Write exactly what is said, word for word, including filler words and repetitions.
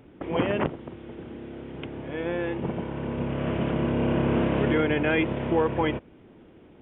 wind, and we're doing a nice four point